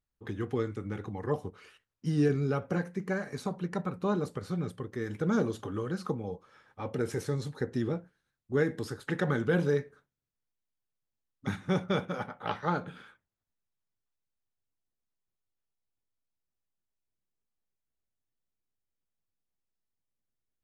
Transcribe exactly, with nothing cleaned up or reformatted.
que yo puedo entender como rojo. Y en la práctica eso aplica para todas las personas, porque el tema de los colores como apreciación subjetiva, güey, pues explícame el verde. Ajá.